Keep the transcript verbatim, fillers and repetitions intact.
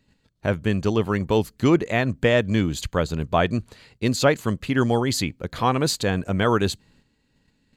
have been delivering both good and bad news to President Biden. Insight from Peter Morici, economist and emeritus